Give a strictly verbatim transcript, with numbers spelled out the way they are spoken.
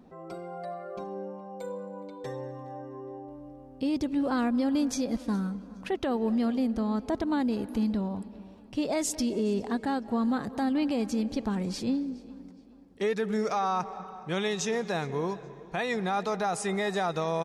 အေ ဒဗလျူ အာ မျော်လင့်ခြင်းအသံခရစ်တော်ကိုမျှော်လင့်သောတတ္တမနေ့အသင်းတော် ကေ အက်စ် ဒီ အေ အာကဂွာမှအတန်လွှင့်ခဲ့ခြင်းဖြစ်ပါတယ်ရှင်။ အေ ဒဗလျူ အာ မျှော်လင့်ခြင်းအသံကိုဖန်ယူနာတော်တာဆင်ခဲ့ကြသော